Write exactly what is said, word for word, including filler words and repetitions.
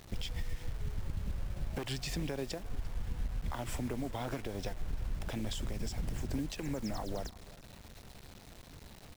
በድርጅትም ደረጃ አልፎም ደግሞ በሀገር ደረጃ ከነሱ ጋር የተሳተፉትን ጭምር ነው አዋርድ